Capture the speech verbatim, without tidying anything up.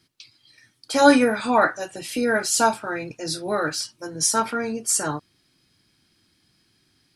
Tell your heart that the fear of suffering is worse than the suffering itself.